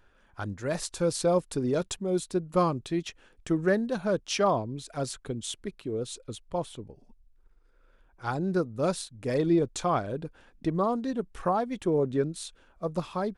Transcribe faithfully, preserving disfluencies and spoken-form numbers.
and dressed herself to the utmost advantage to render her charms as conspicuous as possible, and, thus gaily attired, demanded a private audience of the High